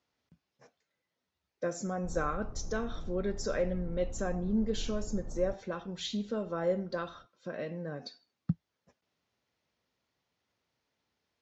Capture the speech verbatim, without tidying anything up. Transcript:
Das Mansarddach wurde zu einem Mezzaningeschoss mit sehr flachem Schieferwalmdach verändert.